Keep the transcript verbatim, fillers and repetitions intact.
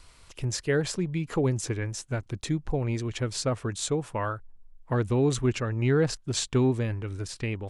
It can scarcely be coincidence that the two ponies which have suffered so far are those which are nearest the stove end of the stable.